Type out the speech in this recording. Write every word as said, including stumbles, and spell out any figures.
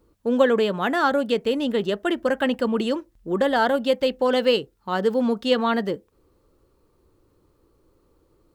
உங்களுடைய மன ஆரோக்கியத்தை நீங்கள் எப்படி புறக்கணிக்க முடியும்? உடல் ஆரோக்கியத்தைப் போலவே அதுவும் முக்கியமானது.